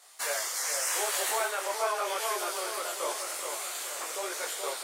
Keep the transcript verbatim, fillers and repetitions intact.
Вот буквально попала машина только что. Только что.